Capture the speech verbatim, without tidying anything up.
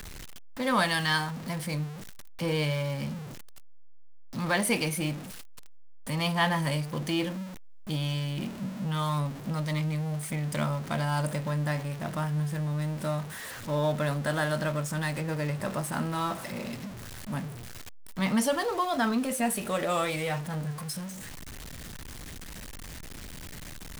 Pero bueno, nada, en fin. Eh, me parece que si tenés ganas de discutir y no, no tenés ningún filtro para darte cuenta que capaz no es el momento, o preguntarle a la otra persona qué es lo que le está pasando, eh, bueno. Me, me sorprende un poco también que sea psicólogo y digas tantas cosas.